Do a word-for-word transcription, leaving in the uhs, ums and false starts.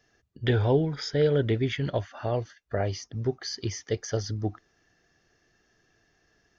The wholesale division of half-priced books is Texas Book.